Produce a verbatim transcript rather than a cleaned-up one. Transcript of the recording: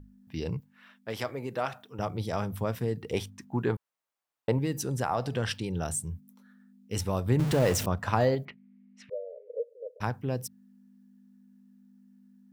Weil ich habe mir gedacht und habe mich auch im Vorfeld echt gut informiert, wenn wir jetzt unser Auto da stehen lassen. Es war Winter, es war kalt, es war ein Parkplatz.